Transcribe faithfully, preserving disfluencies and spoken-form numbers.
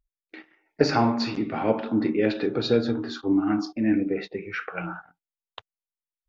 Es handelt sich überhaupt um die erste Übersetzung des Romans in eine westliche Sprache.